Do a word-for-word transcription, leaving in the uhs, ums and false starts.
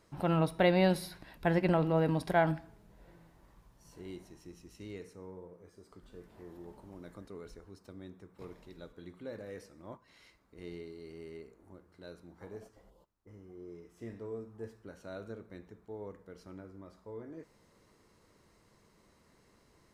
Con los premios parece que nos lo demostraron. Sí, sí, sí, sí, sí, eso, eso escuché que hubo como una controversia justamente porque la película era eso, ¿no? Eh, las mujeres eh, siendo desplazadas de repente por personas más jóvenes